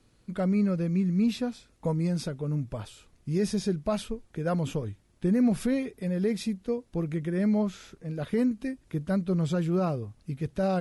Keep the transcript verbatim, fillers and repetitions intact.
Un camino de mil millas comienza con un paso. Y ese es el paso que damos hoy. Tenemos fe en el éxito porque creemos en la gente que tanto nos ha ayudado y que está